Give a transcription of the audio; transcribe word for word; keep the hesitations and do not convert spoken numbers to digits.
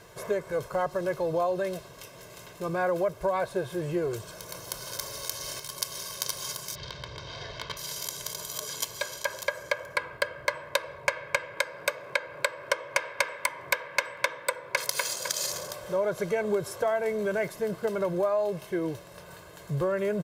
Stick of copper nickel welding, no matter what process is used. Notice again, we're starting the next increment of weld to burn in